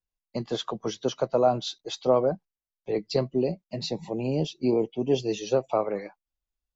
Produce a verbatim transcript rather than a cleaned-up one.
Entre els compositors catalans es troba, per exemple, en simfonies i obertures de Josep Fàbrega.